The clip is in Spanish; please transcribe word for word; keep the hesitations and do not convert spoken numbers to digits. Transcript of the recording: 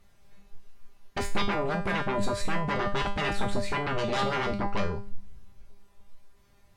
Está aprobada la concesión de la carta de sucesión heredada del ducado.